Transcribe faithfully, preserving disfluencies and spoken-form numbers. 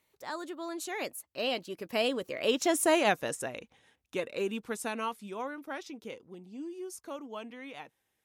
eligible insurance, and you can pay with your H S A F S A. Get eighty percent off your impression kit when you use code WONDERY at